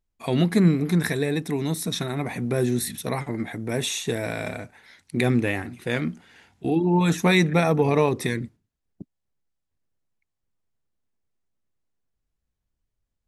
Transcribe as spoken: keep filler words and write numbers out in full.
او ممكن ممكن نخليها لتر ونص عشان انا بحبها جوسي بصراحة، ما بحبهاش آه، جامدة يعني، فاهم؟ وشوية بقى بهارات يعني.